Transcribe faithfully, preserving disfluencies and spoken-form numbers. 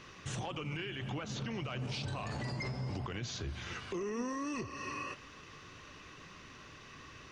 Fredonner l'équation d'Einstein. Vous connaissez. Euh